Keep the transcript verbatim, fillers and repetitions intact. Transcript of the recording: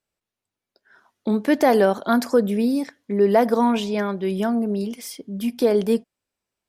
On peut alors introduire le lagrangien de Yang-Mills duquel découle